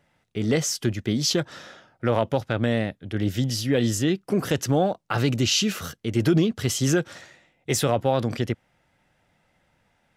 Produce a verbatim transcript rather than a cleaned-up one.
et l'est du pays. Le rapport permet de les visualiser concrètement avec des chiffres et des données précises. Et ce rapport a donc été